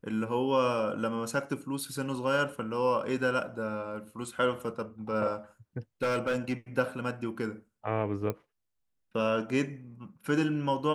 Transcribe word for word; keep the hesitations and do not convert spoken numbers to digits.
اللي هو لما مسكت فلوس في سن صغير، فاللي هو ايه ده، لا ده الفلوس حلوه، فطب اشتغل بقى نجيب دخل مادي وكده. اه بالظبط. فجيت فضل الموضوع